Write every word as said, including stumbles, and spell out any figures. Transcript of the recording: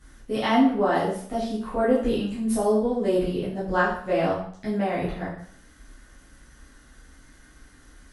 The end was that he courted the inconsolable lady in the black veil and married her.